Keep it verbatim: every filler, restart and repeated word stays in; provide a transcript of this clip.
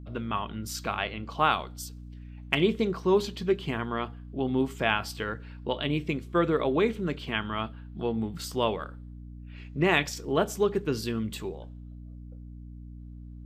of the mountain, sky, and clouds. Anything closer to the camera will move faster, while anything further away from the camera will move slower. Next, let's look at the zoom tool.